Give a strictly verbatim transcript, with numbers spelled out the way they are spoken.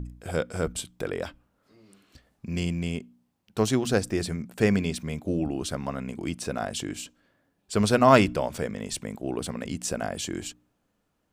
hö- höpsyttelijä. Niin, niin tosi useasti esim. Feminismiin kuuluu semmoinen niin kuin itsenäisyys. Semmoisen aitoon feminismiin kuuluu semmoinen itsenäisyys.